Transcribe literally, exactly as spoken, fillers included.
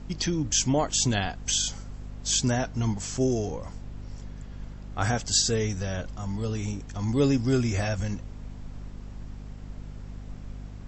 YouTube Smart Snaps, snap number four. I have to say that I'm really, I'm really, really having